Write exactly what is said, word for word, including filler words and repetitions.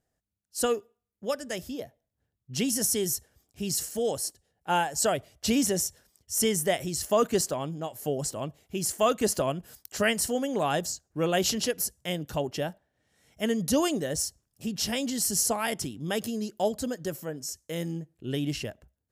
So what did they hear? Jesus says he's forced. Uh, sorry, Jesus says that he's focused on, not forced on, he's focused on transforming lives, relationships, and culture. And in doing this, he changes society, making the ultimate difference in leadership.